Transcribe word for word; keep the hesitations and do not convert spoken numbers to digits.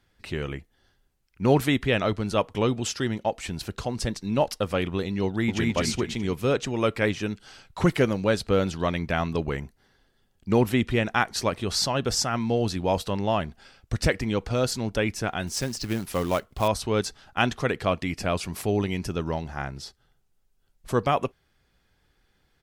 securely. NordVPN opens up global streaming options for content not available in your region, region by switching your virtual location quicker than Wes Burns running down the wing. NordVPN acts like your cyber Sam Morsey whilst online, protecting your personal data and sensitive info like passwords and credit card details from falling into the wrong hands. For about the